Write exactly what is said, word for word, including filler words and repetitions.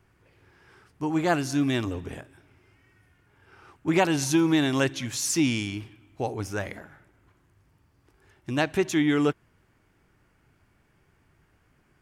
But we got to zoom in a little bit. We got to zoom in and let you see what was there. In that picture you're looking